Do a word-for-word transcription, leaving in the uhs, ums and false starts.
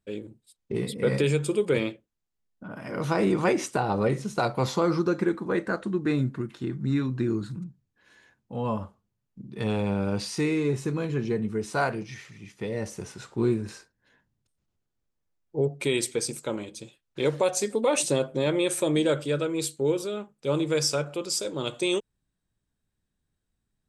Aí, espero que esteja tudo bem. É, vai, vai estar, vai estar. Com a sua ajuda, creio que vai estar tudo bem, porque, meu Deus, mano. Ó, você manja de aniversário, de, de festa, essas coisas? O que especificamente? Eu participo bastante, né? A minha família aqui, a da minha esposa, tem um aniversário toda semana. Tem